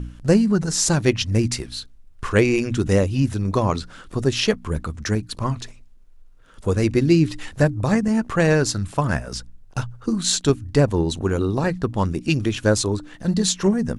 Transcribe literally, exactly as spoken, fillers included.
They were the savage natives, praying to their heathen gods for the shipwreck of Drake's party. For they believed that by their prayers and fires, a host of devils would alight upon the English vessels and destroy them.